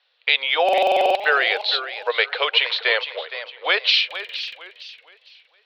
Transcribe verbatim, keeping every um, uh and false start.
In your experience from a coaching standpoint, which